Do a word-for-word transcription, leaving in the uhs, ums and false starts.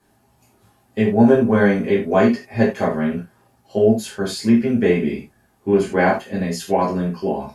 A woman wearing a white head covering holds her sleeping baby, who is wrapped in a swaddling cloth.